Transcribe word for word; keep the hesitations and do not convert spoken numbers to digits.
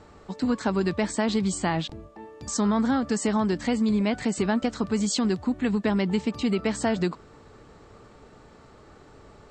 pour tous vos travaux de perçage et vissage. Son mandrin autoserrant de treize millimètres et ses vingt-quatre positions de couple vous permettent d'effectuer des perçages de